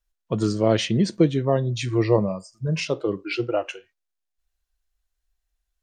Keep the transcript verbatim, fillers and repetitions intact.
odezwała się niespodziewanie dziwożona z wnętrza torby żebraczej.